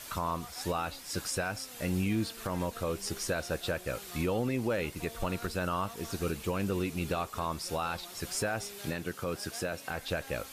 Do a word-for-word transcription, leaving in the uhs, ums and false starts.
com slash success and use promo code success at checkout. The only way to get twenty percent off is to go to join delete me dot com slash success and enter code success at checkout.